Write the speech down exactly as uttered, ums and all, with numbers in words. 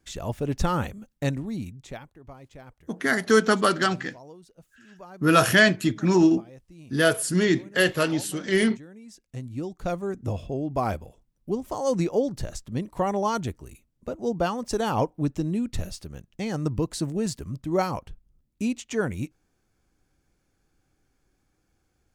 shelf at a time, and read chapter by chapter. אוקיי, טוב את הבת גם כן. ולכן תקנו להצמיד את הנישואים. And you'll cover the whole Bible. We'll follow the Old Testament chronologically, but we'll balance it out with the New Testament and the books of wisdom throughout. Each journey